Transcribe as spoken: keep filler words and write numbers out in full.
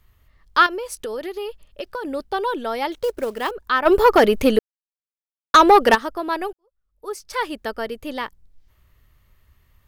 ଆମେ ଷ୍ଟୋରରେ ଏକ ନୂତନ ଲୟାଲ୍ଟି ପ୍ରୋଗ୍ରାମ ଆରମ୍ଭ କରିଥିଲୁ, ଆମ ଗ୍ରାହକମାନଙ୍କୁ ଉତ୍ସାହିତ କରିଥିଲା।